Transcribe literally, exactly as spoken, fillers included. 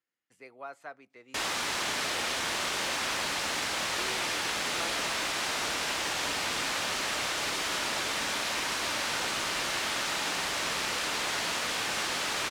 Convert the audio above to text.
de WhatsApp y te dice...